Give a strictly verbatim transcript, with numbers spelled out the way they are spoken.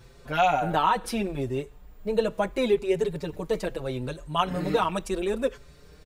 இந்த ஆட்சியின் மீது நீங்கள் பட்டியலிட்டு எதிர்க்கட்சிகள் குற்றச்சாட்டு வையுங்கள். மாண்புமிகு அமைச்சரிலிருந்து